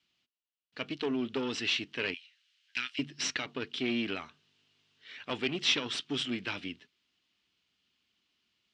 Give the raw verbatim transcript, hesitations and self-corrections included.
Capitolul douăzeci și trei. David scapă Cheila. Au venit și au spus lui David: